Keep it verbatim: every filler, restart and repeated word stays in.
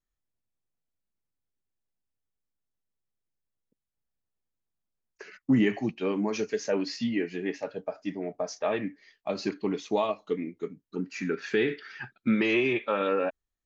Oui, écoute, euh, moi je fais ça aussi, euh, je- ça fait partie de mon passe-time, euh, surtout le soir, comme, comme, comme tu le fais. Mais euh,